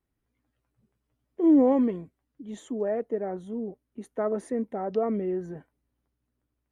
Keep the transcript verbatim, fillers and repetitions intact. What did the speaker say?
Um homem de suéter azul estava sentado à mesa.